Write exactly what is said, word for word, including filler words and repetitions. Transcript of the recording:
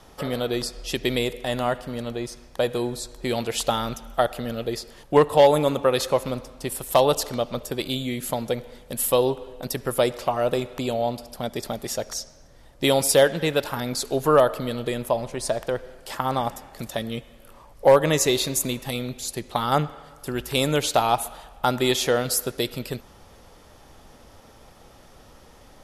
communities should be made in our communities by those who understand our communities. We're calling on the British Government to fulfil its commitment to the E U funding in full and to provide clarity beyond twenty twenty-six. The uncertainty that hangs over our community and voluntary sector cannot continue. Organisations need time to plan, to retain their staff, and the assurance that they can continue